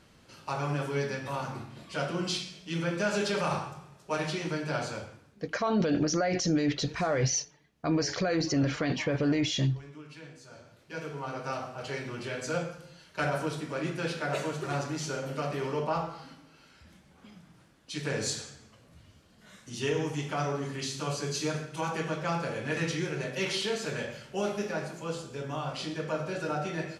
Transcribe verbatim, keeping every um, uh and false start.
Aveau nevoie de bani și atunci inventează ceva. Oare ce inventează? The convent was later moved to Paris and was closed in the French Revolution. O indulgență. Iată cum arăta acea indulgență, care a fost tipărită și care a fost transmisă în toată Europa. Citez. Eu, vicarul lui Hristos, îți iert toate păcatele, nelegiurile, excesele, oricâte ați fost de mari și îndepărtez de la tine